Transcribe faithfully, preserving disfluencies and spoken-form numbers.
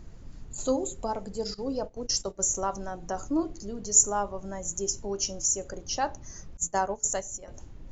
Соус парк держу я путь, чтобы славно отдохнуть. Люди славовна здесь очень все кричат. Здоров, сосед.